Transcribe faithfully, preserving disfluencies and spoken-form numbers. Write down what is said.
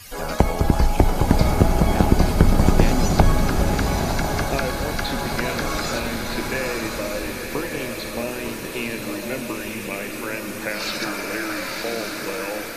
Bringing to mind and remembering my friend Pastor Larry Caldwell.